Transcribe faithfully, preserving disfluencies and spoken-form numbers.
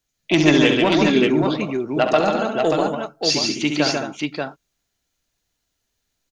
En el lenguaje, el lenguaje yoruba, la palabra, la palabra significa, significa